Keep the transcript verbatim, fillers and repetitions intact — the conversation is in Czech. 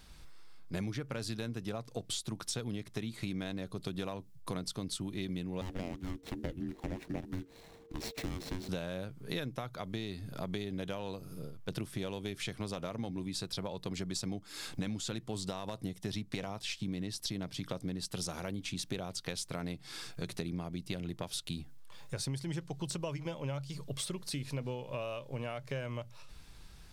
Nemůže prezident dělat obstrukce u některých jmén, jako to dělal konec konců i minule zde, jen tak, aby, aby nedal Petru Fialovi všechno zadarmo. Mluví se třeba o tom, že by se mu nemuseli pozdávat někteří pirátští ministři, například ministr zahraničí z pirátské strany, který má být Jan Lipavský. Já si myslím, že pokud se bavíme o nějakých obstrukcích nebo uh, o nějakém